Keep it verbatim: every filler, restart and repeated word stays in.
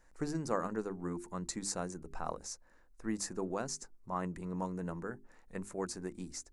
Prisons are under the roof on two sides of the palace, three to the west, mine being among the number, and four to the east,